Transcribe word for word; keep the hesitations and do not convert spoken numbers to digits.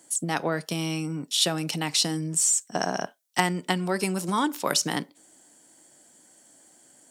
networking, showing connections, uh, and, and working with law enforcement.